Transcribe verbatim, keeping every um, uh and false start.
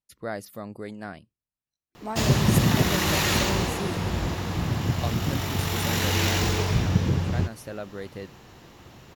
Bryce from grade nine. My name is On twenty-sixth of January, China celebrated